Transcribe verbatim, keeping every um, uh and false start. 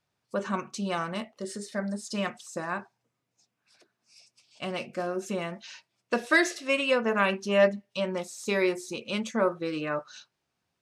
with Humpty on it. This is from the stamp set. And it goes in. The first video that I did in this series, the intro video,